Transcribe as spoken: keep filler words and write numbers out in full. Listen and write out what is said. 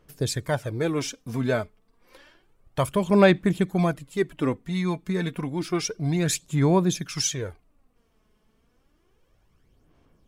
σε κάθε μέλος δουλειά. Ταυτόχρονα υπήρχε κομματική επιτροπή η οποία λειτουργούσε ως μια σκιώδης εξουσία.